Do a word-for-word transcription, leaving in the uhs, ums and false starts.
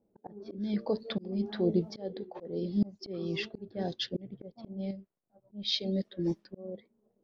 akeneye ko tumwitura ibyo yadukoreye nk'umubyeyi. ijwi ryacu ni ryo akeneye nk'ishimwe. tumuture